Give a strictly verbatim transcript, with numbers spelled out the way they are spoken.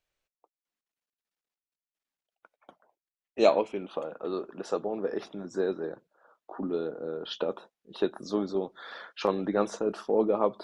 Ja, auf jeden Fall. Also Lissabon wäre echt eine sehr, sehr coole äh, Stadt. Ich hätte sowieso schon die ganze Zeit vorgehabt,